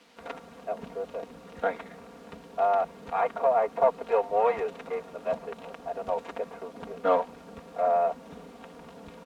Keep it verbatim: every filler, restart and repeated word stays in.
That was perfect. Thank you. Uh, I, call, I talked to Bill Moyers, gave him the message. I don't know if it got through to you. No. Uh,